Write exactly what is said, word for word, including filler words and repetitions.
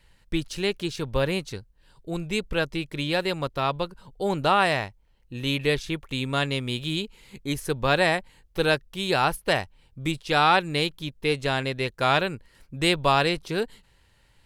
पिछले किश ब'रें च उं'दी प्रतिक्रिया दे मताबक होंदा आया ऐ, लीडरशिप टीमा ने मिगी इस ब'रै तरक्की आस्तै बिचार नेईं कीते जाने दे कारण दे बारे च